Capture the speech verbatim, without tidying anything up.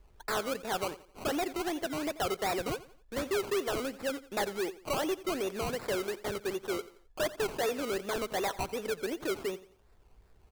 ఆవిర్భావం సమర్థవంతమైన పరిపాలన, విదేశీ వాణిజ్యం మరియు పాలిత్య నిర్మాణ శైలి అని పిలిచే కొత్త శైలి నిర్మాణ కళ అభివృద్ధిని చేసి